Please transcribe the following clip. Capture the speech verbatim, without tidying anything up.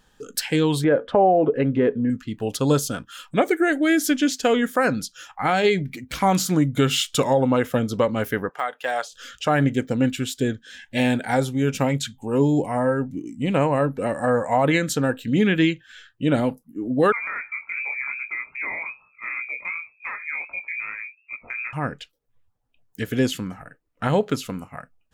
tales get told and get new people to listen. Another great way is to just tell your friends. I constantly gush to all of my friends about my favorite podcast, trying to get them interested. And as we are trying to grow our, you know, our, our, our audience and our community, you know, word heart. If it is from the heart. I hope it's from the heart.